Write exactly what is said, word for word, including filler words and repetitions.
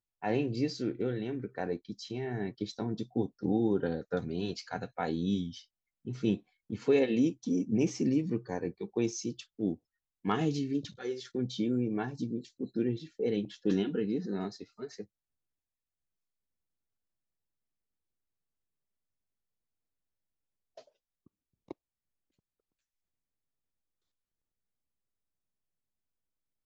Além disso, eu lembro, cara, que tinha questão de cultura também, de cada país, enfim. E foi ali que, nesse livro, cara, que eu conheci, tipo, mais de vinte países contigo e mais de vinte culturas diferentes. Tu lembra disso da nossa infância?